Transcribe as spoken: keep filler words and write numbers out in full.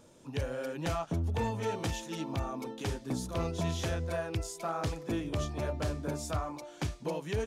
Nie, nie, w głowie myśli mam, kiedy skończy się ten stan, gdy już nie będę sam. Bo wie